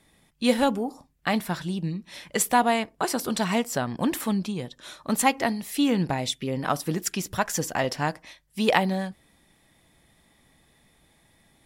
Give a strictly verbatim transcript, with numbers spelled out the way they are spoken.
Ihr Hörbuch Einfach lieben ist dabei äußerst unterhaltsam und fundiert und zeigt an vielen Beispielen aus Wilitzkis Praxisalltag, wie eine